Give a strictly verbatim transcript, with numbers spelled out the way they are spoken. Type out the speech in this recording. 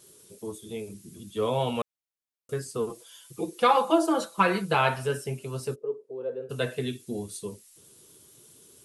Um curso de idioma, professor. O que, quais são as qualidades assim que você procura dentro daquele curso?